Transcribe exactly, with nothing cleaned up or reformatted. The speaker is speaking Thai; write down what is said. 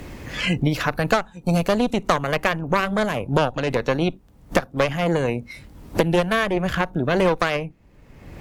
ดีครับกันก็ยังไงก็รีบติดต่อมาแล้วกันว่างเมื่อไหร่บอกมาเลยเดี๋ยวจะรีบจัดไว้ให้เลยเป็นเดือนหน้าดีไหมครับหรือว่าเร็วไป